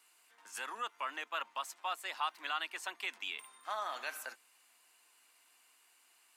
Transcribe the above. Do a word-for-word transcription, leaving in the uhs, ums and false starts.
जरूरत पड़ने पर बसपा से हाथ मिलाने के संकेत दिए। हाँ, अगर सर